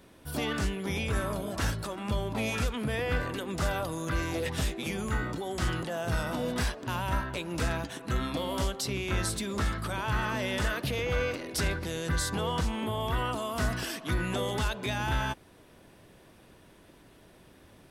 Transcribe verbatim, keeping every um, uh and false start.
Real. Come on, be a man about it. You won't doubt. I ain't got no more tears to cry, and I can't take this no more. You know I got